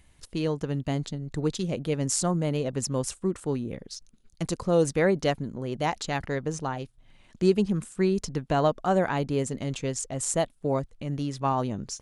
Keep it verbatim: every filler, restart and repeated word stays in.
field of invention to which he had given so many of his most fruitful years, and to close very definitely that chapter of his life, leaving him free to develop other ideas and interests as set forth in these volumes.